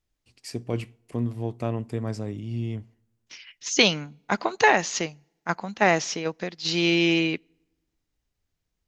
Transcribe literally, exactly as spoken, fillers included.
Que que você pode, quando voltar, não ter mais aí. Sim, acontece. Acontece. Eu perdi.